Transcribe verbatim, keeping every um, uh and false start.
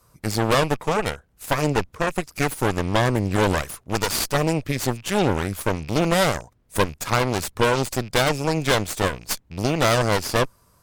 is around the corner. Find the perfect gift for the mom in your life with a stunning piece of jewelry from Blue Nile. From timeless pearls to dazzling gemstones, Blue Nile has some